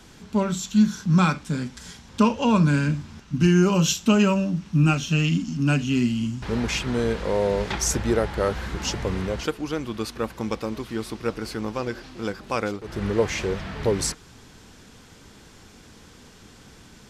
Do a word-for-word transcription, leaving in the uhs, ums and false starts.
polskich matek. To one były ostoją naszej nadziei. My musimy o sybirakach przypominać. Szef Urzędu do Spraw Kombatantów i Osób Represjonowanych Lech Parel o tym losie Polski.